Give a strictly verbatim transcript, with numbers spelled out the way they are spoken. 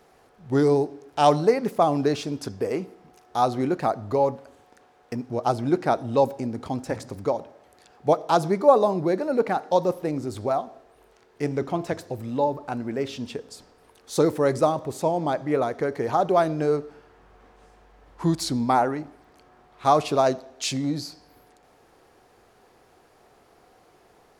We'll, I'll lay the foundation today as we look at God, in, well, as we look at love in the context of God. But as we go along, we're going to look at other things as well in the context of love and relationships. So, for example, someone might be like, okay, how do I know who to marry? How should I choose